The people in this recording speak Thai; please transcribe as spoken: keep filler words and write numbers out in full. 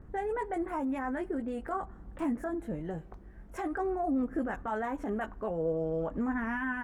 แล้วนี่มันเป็นแผนยาวแล้วอยู่ดีก็แคนเซิลเฉยเลยฉันก็งงคือแบบตอนแรกฉันแบบโกรธมาก